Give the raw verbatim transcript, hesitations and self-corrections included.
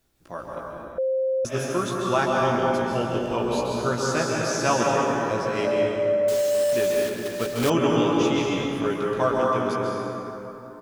apartment. As the first black woman to hold the post, her ascent is celebrated as a but notable achievement for a department that was